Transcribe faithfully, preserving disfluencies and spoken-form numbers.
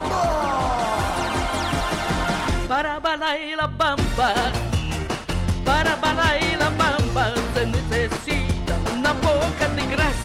Barabalaila bamba, barabalaila bamba, se necesita una poca de gracia.